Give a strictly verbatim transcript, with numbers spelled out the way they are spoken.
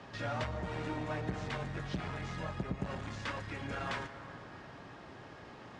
Joe, you like to smoke the cheap, smoking what we smoking now.